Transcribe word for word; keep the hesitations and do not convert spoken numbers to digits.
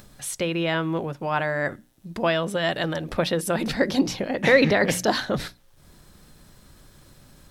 stadium with water, boils it, and then pushes Zoidberg into it. Very dark stuff.